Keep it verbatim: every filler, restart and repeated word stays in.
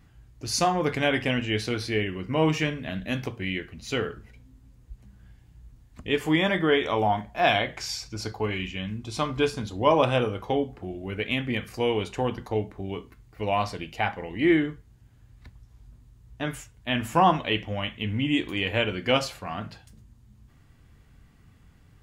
The sum of the kinetic energy associated with motion and enthalpy are conserved. If we integrate along x, this equation, to some distance well ahead of the cold pool, where the ambient flow is toward the cold pool at velocity capital U, and, and from a point immediately ahead of the gust front,